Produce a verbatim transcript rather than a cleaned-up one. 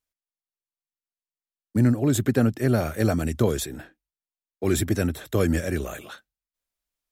Minun olisi pitänyt elää elämäni toisin. Olisi pitänyt toimia eri lailla.